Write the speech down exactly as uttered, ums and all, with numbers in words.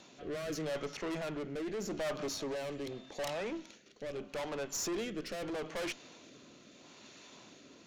rising over three hundred metres above the surrounding plain, quite a dominant city. The traveller approached